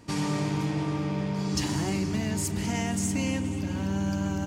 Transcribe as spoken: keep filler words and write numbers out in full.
Time is passing by.